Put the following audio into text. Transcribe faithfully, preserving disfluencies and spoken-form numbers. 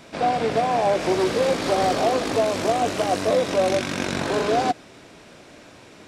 That is all for the inside. Armstrong drives by both of them.